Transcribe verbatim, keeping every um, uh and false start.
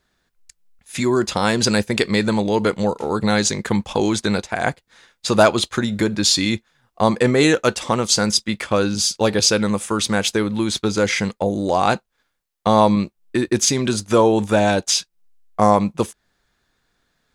fewer times, and I think it made them a little bit more organized and composed in attack. So that was pretty good to see. Um, it made a ton of sense because, like I said, in the first match, they would lose possession a lot. Um, it, it seemed as though that um, the